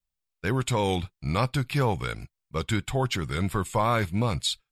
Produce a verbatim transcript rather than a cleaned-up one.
They were told not to kill them, but to torture them for five months